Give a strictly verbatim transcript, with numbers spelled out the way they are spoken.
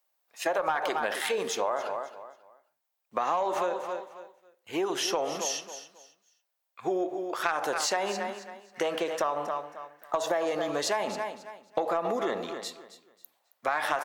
Verder maak ik me geen zorgen, behalve heel soms, hoe gaat het zijn, denk ik dan, als wij er niet meer zijn, ook haar moeder niet. Waar gaat